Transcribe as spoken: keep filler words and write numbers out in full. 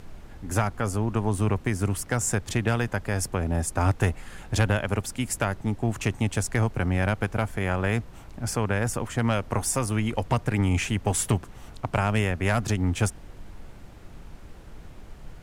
K zákazu dovozu ropy z Ruska se přidaly také Spojené státy. Řada evropských státníků, včetně českého premiéra Petra Fialy, z O D S ovšem prosazují opatrnější postup. A právě vyjádření českého